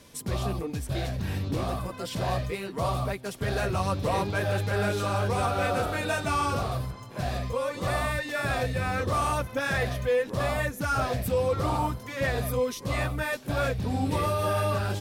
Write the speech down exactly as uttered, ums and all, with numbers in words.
Special und es geht niemand wird das Schlag will. Rockback, der Spieler laut. Rockback, der Spieler laut. Rockback, der Spieler laut. Oh yeah, yeah, yeah. Rockback spielt besser und so laut wie es so stimmt.